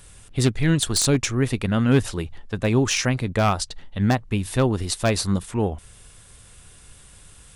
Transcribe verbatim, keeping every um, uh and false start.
His appearance was so terrific and unearthly that they all shrank aghast, and Matt B fell with his face on the floor.